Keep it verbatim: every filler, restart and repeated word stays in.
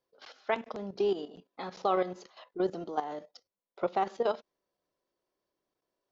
Franklin D. and Florence Ruthenblatt, Professor of